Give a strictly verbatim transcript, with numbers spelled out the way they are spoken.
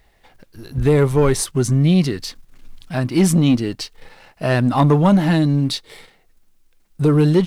their voice was needed and is needed. Um, on the one hand, the religion